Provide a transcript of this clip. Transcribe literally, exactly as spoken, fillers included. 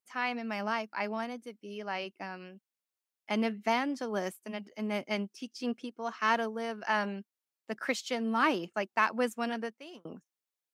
time in my life, I wanted to be like um, an evangelist and a, and a- and teaching people how to live um, the Christian life. Like that was one of the things.